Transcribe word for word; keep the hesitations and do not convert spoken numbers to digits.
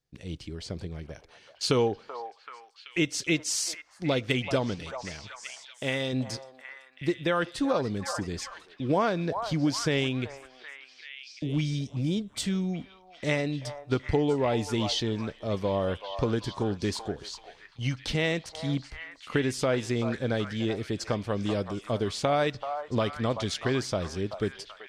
eighty or something like that. So it's it's like they dominate now. And th- there are two elements to this. One, he was saying we need to end the polarization of our political discourse. You can't keep criticizing an idea if it's come from the other, other side, like not just criticize it, but